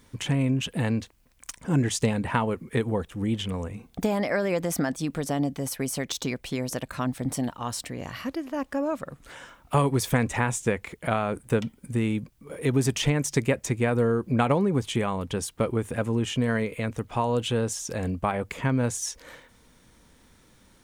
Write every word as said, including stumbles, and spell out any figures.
change and understand how it, it worked regionally. Dan, earlier this month, you presented this research to your peers at a conference in Austria. How did that go over? Oh, it was fantastic. Uh, the the it was a chance to get together not only with geologists, but with evolutionary anthropologists and biochemists